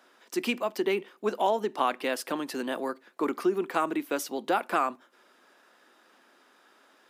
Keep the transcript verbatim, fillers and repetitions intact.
To keep up to date with all the podcasts coming to the network, go to cleveland comedy festival dot com